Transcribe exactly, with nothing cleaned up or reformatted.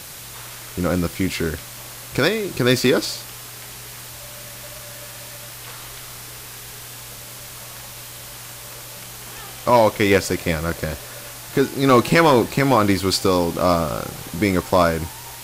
you know, in the future. Can they, can they see us? Oh, okay, yes they can, okay. Because, you know, camo, camo undies was still uh, being applied.